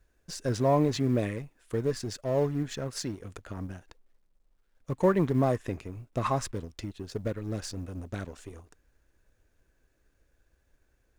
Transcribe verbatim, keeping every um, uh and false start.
as long as you may, for this is all you shall see of the combat. According to my thinking, the hospital teaches a better lesson than the battlefield.